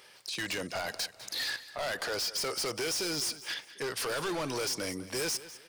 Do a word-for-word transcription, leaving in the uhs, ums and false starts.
Huge impact. All right, Chris. So, so this is, for everyone listening, this